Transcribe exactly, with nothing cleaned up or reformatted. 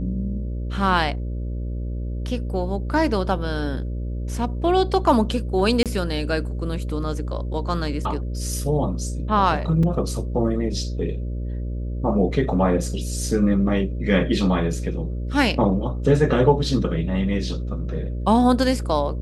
はい。結構北海道多分、札幌とかも結構多いんですよね。外国の人、なぜか。わかんないですけあ、ど。そうなんですね。はい。僕の中の札幌のイメージって、まあもう結構前ですけど、数年前ぐらい以上前ですけど、はい。まあもう全然外国人とかいないイメージだったので、あ、本当ですか？